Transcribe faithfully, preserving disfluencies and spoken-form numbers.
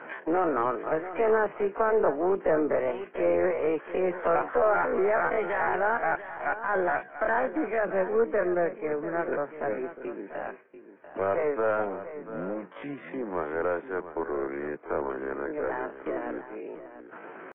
No, no, no, es que nací cuando Gutenberg, que, que estoy todavía pegada a las prácticas de Gutenberg, que es una cosa distinta. Marta, muchísimas gracias por venir esta mañana. Gracias, sí.